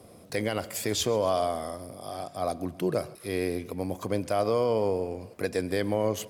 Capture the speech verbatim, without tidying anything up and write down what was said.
tengan acceso a, a, a la cultura. Eh, como hemos comentado, pretendemos